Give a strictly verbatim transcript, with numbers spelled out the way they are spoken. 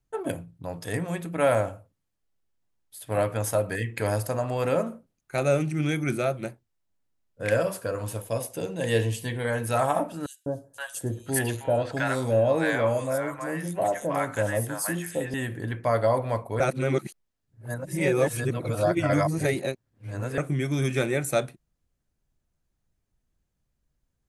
Ah, meu, não tem muito pra, se tu parar pra pensar bem, porque o resto tá namorando. Cada ano diminui a gurizada, né? É, os caras vão se afastando, né? E a gente tem que organizar rápido, né? Porque, Porque, tipo, os tipo, caras os como caras o como o Léo, o Léo é Léo é mais mão de mais mão de vaca, né? Então vaca, é né? mais Então é mais difícil fazer difícil. ele pagar alguma Tá, tu coisa. lembra que Menos ia, eu vai ver, não precisar fica de cagar. mim, aí, é, Menos ia. mora comigo no Rio de Janeiro, sabe?